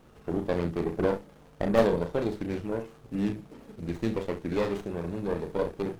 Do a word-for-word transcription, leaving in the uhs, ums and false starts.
absolutamente, pero han dado a las tardes sí mismos y en distintas actividades como el mundo del deporte,